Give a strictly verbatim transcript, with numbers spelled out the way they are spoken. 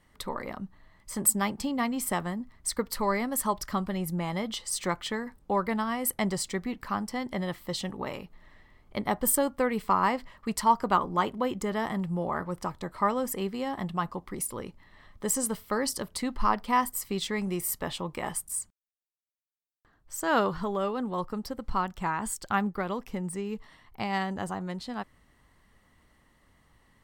Scriptorium. Since nineteen ninety-seven, Scriptorium has helped companies manage, structure, organize, and distribute content in an efficient way. In episode thirty-five, we talk about lightweight data and more with Doctor Carlos Avia and Michael Priestley. This is the first of two podcasts featuring these special guests. So, hello and welcome to the podcast. I'm Gretel Kinsey, and as I mentioned, I